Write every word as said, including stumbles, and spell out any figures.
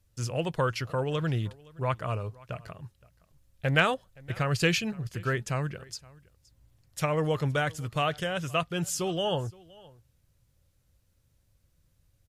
This is all the parts your car will ever need. rock auto dot com. And now, a conversation with the great Tyler Jones. Tyler, welcome back to the podcast. It's not been so long.